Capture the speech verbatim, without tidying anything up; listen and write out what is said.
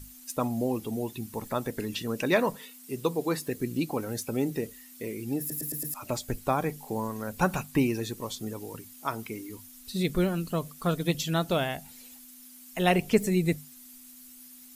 sta molto molto importante per il cinema italiano, e dopo queste pellicole onestamente eh, inizio ad aspettare con tanta attesa i suoi prossimi lavori, anche io. Sì sì, poi un'altra cosa che tu hai accennato è, è la ricchezza di dettagli